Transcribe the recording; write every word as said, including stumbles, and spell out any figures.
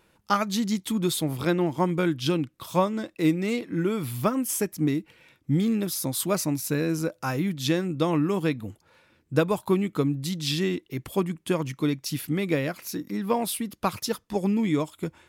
R J D deux, de son vrai nom Rumble John Cron, est né le vingt-sept mai mille neuf cent soixante-seize à Eugene dans l'Oregon. D'abord connu comme D J et producteur du collectif Megahertz, il va ensuite partir pour New York